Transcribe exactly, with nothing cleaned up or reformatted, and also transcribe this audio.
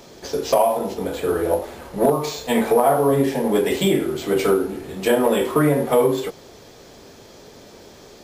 It softens the material, works in collaboration with the heaters, which are generally pre and post